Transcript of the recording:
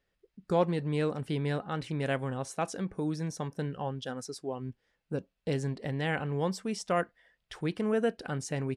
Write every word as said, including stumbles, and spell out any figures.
God made male and female, and he made everyone else. That's imposing something on Genesis one that isn't in there. And once we start tweaking with it and saying we